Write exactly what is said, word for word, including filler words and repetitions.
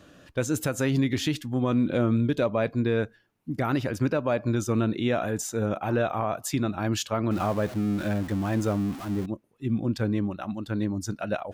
Das ist tatsächlich eine Geschichte, wo man ähm, Mitarbeitende gar nicht als Mitarbeitende, sondern eher als äh, alle äh, ziehen an einem Strang und arbeiten äh, gemeinsam an dem, im Unternehmen und am Unternehmen und sind alle auch